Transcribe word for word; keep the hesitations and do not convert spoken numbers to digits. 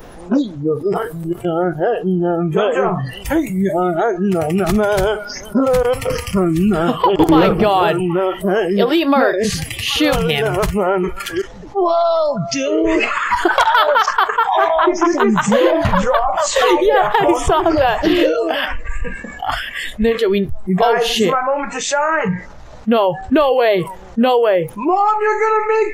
Oh my god. Elite Merc, shoot him. Whoa, dude! Oh, yeah, I saw that. Ninja, we. You guys, oh shit! This is my moment to shine. No, no way, no way. Mom, you're gonna make